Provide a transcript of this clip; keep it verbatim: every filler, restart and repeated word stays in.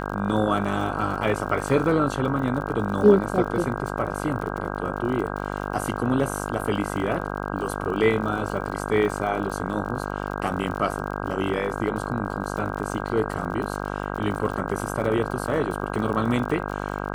no van a, a, a desaparecer de la noche a la mañana, pero no van a estar presentes para siempre, para toda tu vida. Así como las, la felicidad, los problemas, la tristeza, los enojos, también pasan. La vida es, digamos, como un constante ciclo de cambios, y lo importante es estar abiertos a ellos, porque normalmente